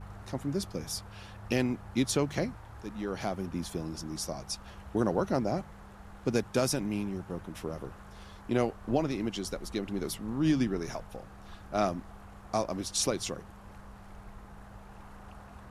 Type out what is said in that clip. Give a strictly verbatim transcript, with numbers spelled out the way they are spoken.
come from this place. And it's okay that you're having these feelings and these thoughts. We're going to work on that, but that doesn't mean you're broken forever. You know, one of the images that was given to me that was really, really helpful. Um, I'll, I'll be a slight story.